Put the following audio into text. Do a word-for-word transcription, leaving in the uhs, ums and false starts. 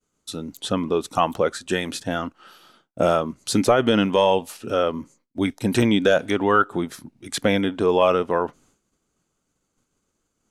and some of those complex at Jamestown. Um, since I've been involved, um, we've continued that good work. We've expanded to a lot of our